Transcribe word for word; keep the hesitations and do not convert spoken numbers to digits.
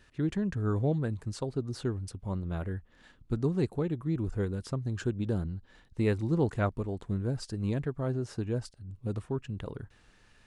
She returned to her home and consulted the servants upon the matter, but though they quite agreed with her that something should be done, they had little capital to invest in the enterprises suggested by the fortune-teller.